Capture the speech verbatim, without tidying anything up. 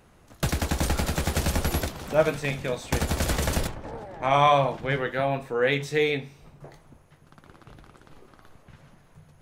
seventeen kill streak. Oh, we were going for eighteen.